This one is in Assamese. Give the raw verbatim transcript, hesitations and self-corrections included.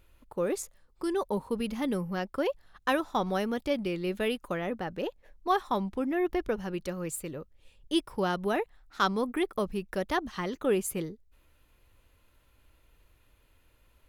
ক'ৰ্ছ, কোনো অসুবিধা নোহোৱাকৈ আৰু সময়মতে ডেলিভাৰী কৰাৰ বাবে মই সম্পূৰ্ণৰূপে প্ৰভাৱিত হৈছিলোঁ। ই খোৱা বোৱাৰ সামগ্ৰিক অভিজ্ঞতা ভাল কৰিছিল।